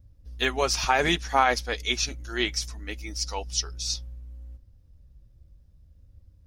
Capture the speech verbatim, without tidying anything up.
It was highly prized by ancient Greeks for making sculptures.